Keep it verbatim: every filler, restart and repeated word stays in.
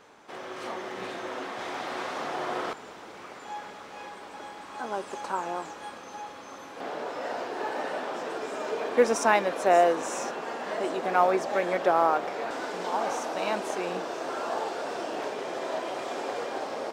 I like the tile. Here's a sign that says that you can always bring your dog. The mall is fancy.